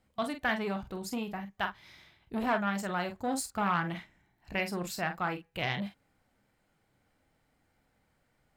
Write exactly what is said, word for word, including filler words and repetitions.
Osittain se johtuu siitä, että yhdellä naisella ei ole koskaan resursseja kaikkeen.